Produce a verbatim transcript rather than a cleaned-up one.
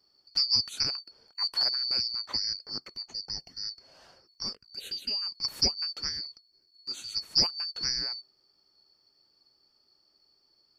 This is a flat hand.